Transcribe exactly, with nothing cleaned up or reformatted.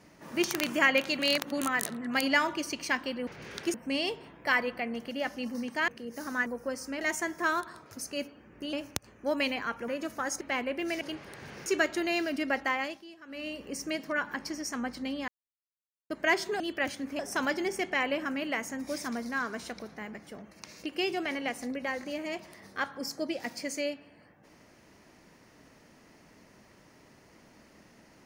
विश्वविद्यालय के में महिलाओं की शिक्षा के रूप में कार्य करने के लिए अपनी भूमिका की। तो हमारे लोगों को इसमें लेसन था, उसके वो मैंने आप लोगों ने जो फर्स्ट पहले भी मैंने, लेकिन किसी बच्चों ने मुझे बताया है कि हमें इसमें थोड़ा अच्छे से समझ नहीं आया। तो प्रश्न ही प्रश्न थे, समझने से पहले हमें लेसन को समझना आवश्यक होता है बच्चों। ठीक है, जो मैंने लेसन भी डाल दिया है, आप उसको भी अच्छे से